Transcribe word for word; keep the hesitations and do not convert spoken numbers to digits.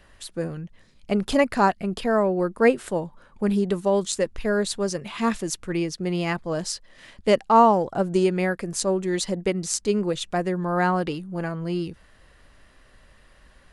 spoon, and Kennicott and Carol were grateful when he divulged that Paris wasn't half as pretty as Minneapolis, that all of the American soldiers had been distinguished by their morality when on leave.